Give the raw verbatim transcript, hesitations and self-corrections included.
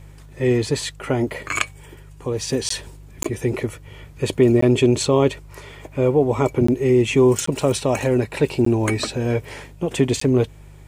is this crank pulley sits, if you think of this being the engine side. Uh, what will happen is you'll sometimes start hearing a clicking noise, uh, not too dissimilar